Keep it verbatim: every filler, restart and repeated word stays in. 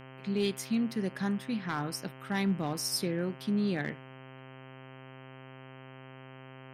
It leads him to the country house of crime boss Cyril Kinnear.